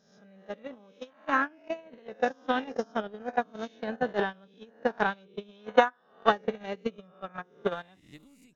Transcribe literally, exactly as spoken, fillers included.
sono intervenuti, e anche delle persone che sono venute a conoscenza della notizia tramite i media o altri mezzi di informazione.